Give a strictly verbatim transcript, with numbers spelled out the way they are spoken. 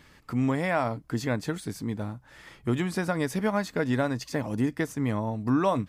근무해야 그 시간 채울 수 있습니다. 요즘 세상에 새벽 한 시까지 일하는 직장이 어디 있겠으며 물론